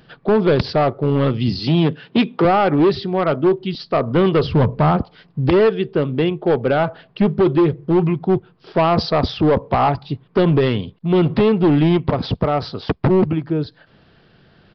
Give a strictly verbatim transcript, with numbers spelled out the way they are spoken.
conversar com uma vizinha e, claro, esse morador que está dando a sua parte deve também cobrar que o poder público faça a sua parte também, mantendo limpas as praças públicas,